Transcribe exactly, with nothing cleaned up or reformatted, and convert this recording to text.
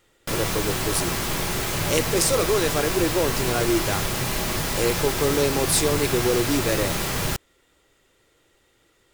ed è proprio così. E persona uno deve fare pure i conti nella vita e con quelle emozioni che vuole vivere.